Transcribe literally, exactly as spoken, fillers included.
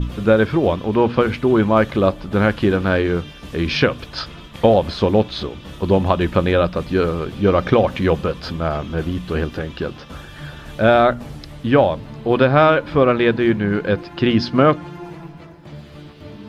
därifrån. Och då förstår ju Michael att den här killen är ju, är ju köpt av Sollozzo. Och de hade ju planerat att gö- göra klart jobbet med, med Vito helt enkelt. Eh, ja, och det här föranleder ju nu ett krismöte